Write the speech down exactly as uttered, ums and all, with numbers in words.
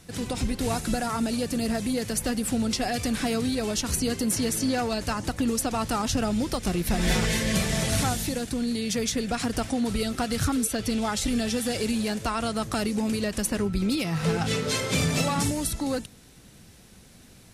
تحبط أكبر عملية إرهابية تستهدف منشآت حيوية وشخصيات سياسية وتعتقل سبعة عشر متطرفا. حافرة لجيش البحر تقوم بإنقاذ خمسة وعشرين جزائريا تعرض قاربهم إلى تسرب مياه. وموسكو